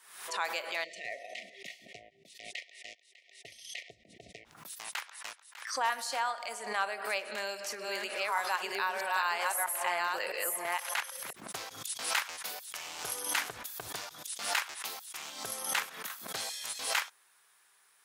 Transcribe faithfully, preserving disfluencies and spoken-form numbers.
Target your entire body. Clamshell is another great move to really carve out the outer thighs and glutes.